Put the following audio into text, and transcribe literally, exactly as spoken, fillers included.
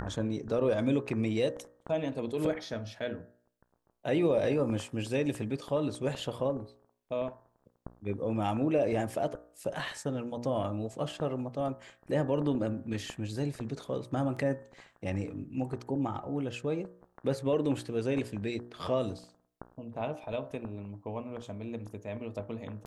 عشان يقدروا يعملوا كميات. ثانية، انت بتقول ف... وحشة مش حلو؟ ايوه ايوه، مش مش زي اللي في البيت خالص، وحشه خالص. اه. بيبقوا معموله يعني في أط... في احسن المطاعم وفي اشهر المطاعم، تلاقيها برضو م- مش مش زي اللي في البيت خالص مهما كانت. يعني ممكن تكون معقوله شويه، بس برضو مش تبقى زي اللي في البيت خالص. وانت عارف حلاوة المكرونة البشاميل اللي بتتعمل وتاكلها امتى؟